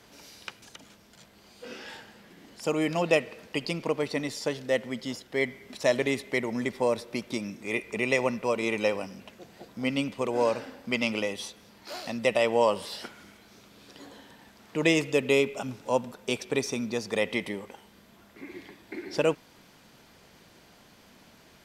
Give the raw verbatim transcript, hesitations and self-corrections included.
Sir, we know that teaching profession is such that which is paid, salary is paid only for speaking, relevant or irrelevant, meaningful or meaningless, and that I was. Today is the day of expressing just gratitude. Sir,